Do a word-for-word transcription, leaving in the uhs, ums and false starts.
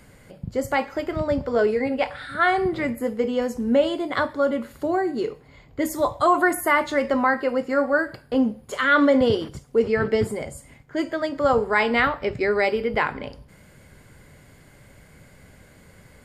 Just by clicking the link below, you're gonna get hundreds of videos made and uploaded for you. This will oversaturate the market with your work and dominate with your business. Click the link below right now if you're ready to dominate.